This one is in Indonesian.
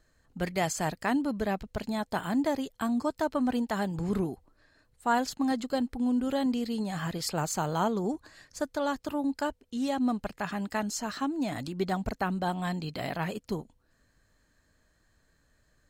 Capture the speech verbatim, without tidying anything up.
Berdasarkan beberapa pernyataan dari anggota pemerintahan buruh, Files mengajukan pengunduran dirinya hari Selasa lalu setelah terungkap ia mempertahankan sahamnya di bidang pertambangan di daerah itu.